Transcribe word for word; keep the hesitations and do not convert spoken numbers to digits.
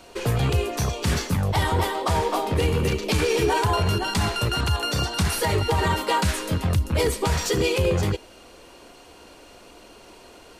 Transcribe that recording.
Say what I've got is what you need.